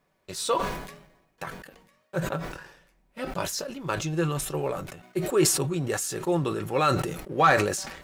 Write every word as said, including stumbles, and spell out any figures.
Adesso, tac, è apparsa l'immagine del nostro volante. E questo quindi a secondo del volante wireless